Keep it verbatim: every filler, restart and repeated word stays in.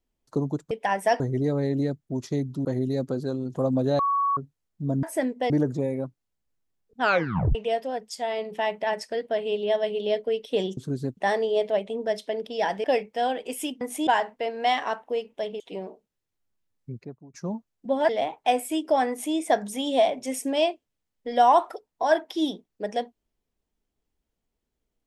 करूँ कुछ ताजा पहेलियां वहेलियां पूछे, एक दो पहेलियां पजल, थोड़ा मजा आए, मन सिंपल भी लग जाएगा। हाँ आइडिया तो अच्छा है। इनफैक्ट आजकल पहेलिया वहेलिया कोई दूसरे से खेलता नहीं है, तो आई थिंक बचपन की यादें करता है। और इसी इसी बात पे मैं आपको एक पहेली हूँ। ठीक है, पूछो। बहुत है, ऐसी कौन सी सब्जी है जिसमें लॉक और की मतलब